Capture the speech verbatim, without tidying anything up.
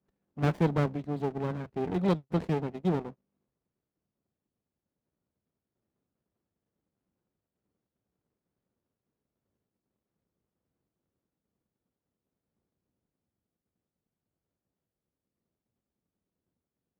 মাছের বারবিকিউ যেগুলো থাকে এগুলো তো খেয়ে থাকে, কি বলো?